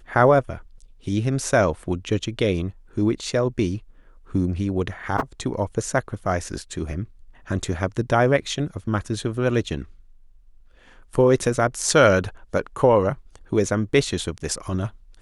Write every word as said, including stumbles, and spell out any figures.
However, he himself will judge again who it shall be whom he would have to offer sacrifices to him, and to have the direction of matters of religion. For it is absurd that Korah, who is ambitious of this honour,